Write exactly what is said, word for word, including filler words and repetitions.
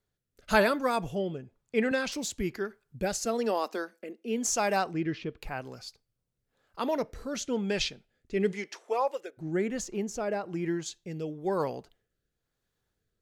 Hi, I'm Rob Holman, international speaker, best-selling author, and Inside Out Leadership Catalyst. I'm on a personal mission to interview twelve of the greatest inside-out leaders in the world